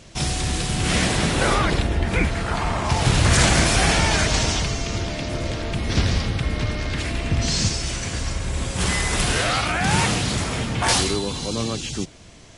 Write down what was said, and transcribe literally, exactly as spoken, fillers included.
俺は鼻が利く。